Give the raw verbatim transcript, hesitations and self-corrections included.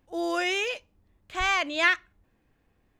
อุ๊ยแค่เนี้ย